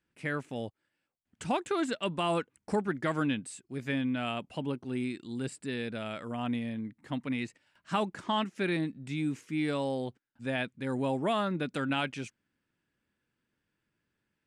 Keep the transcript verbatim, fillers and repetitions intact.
careful. Talk to us about corporate governance within uh, publicly listed uh, Iranian companies. How confident do you feel that they're well run, that they're not just